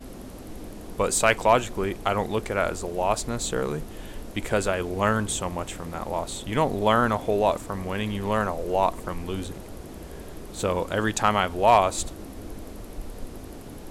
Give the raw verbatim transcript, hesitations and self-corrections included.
But psychologically, I don't look at it as a loss necessarily, because I learned so much from that loss. You don't learn a whole lot from winning, you learn a lot from losing. So every time I've lost,